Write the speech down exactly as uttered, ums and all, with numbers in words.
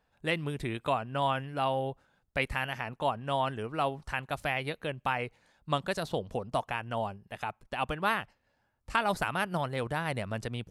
เล่นมือถือก่อนนอนเราไปทานอาหารก่อนนอนหรือเราทานกาแฟเยอะเกินไปมันก็จะส่งผลต่อการนอนนะครับแต่เอาเป็นว่าถ้าเราสามารถนอนเร็วได้เนี่ยมันจะมี